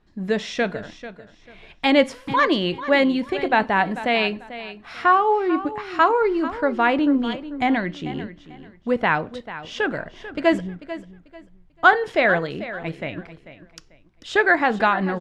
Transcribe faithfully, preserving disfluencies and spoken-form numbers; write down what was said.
the sugar. The sugar. And it's funny, and it's funny when you think when about you that think and say, say, how are you, how are you how providing, are you providing me energy, energy without, without sugar? sugar? Because, mm-hmm. because, because unfairly, unfairly, I think, I think, sugar has sugar gotten has